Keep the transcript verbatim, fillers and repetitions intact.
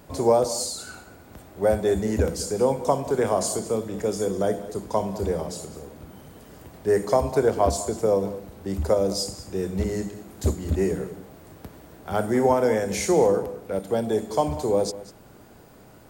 to us when they need us. They don't come to the hospital because they like to come to the hospital. They come to the hospital because they need to be there. And we want to ensure that when they come to us,